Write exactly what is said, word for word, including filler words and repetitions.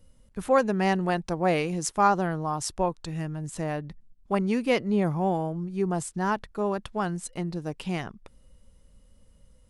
Before the man went away, his father-in-law spoke to him and said, "When you get near home, you must not go at once into the camp.